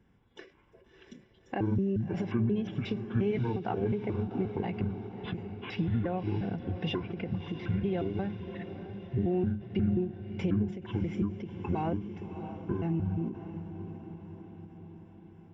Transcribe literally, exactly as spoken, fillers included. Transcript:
Ähm, also für mich ist Leben und Anliegen mit eigentlich vier Jahre beschäftigt, vier Jahre und beim Thema sexualisierte Gewalt ähm,